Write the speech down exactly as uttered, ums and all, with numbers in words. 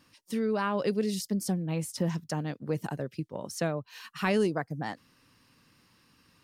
throughout. It would have just been so nice to have done it with other people. So highly recommend.